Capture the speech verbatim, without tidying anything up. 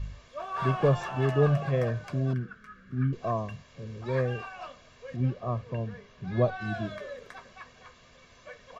because they don't care who we are and where we are from and what we do.